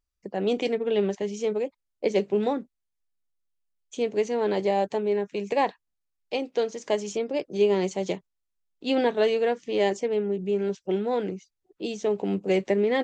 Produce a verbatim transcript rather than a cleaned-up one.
que también tiene problemas casi siempre, es el pulmón. Siempre se van allá también a filtrar. Entonces casi siempre llegan es allá. Y una radiografía se ve muy bien los pulmones y son como predeterminantes.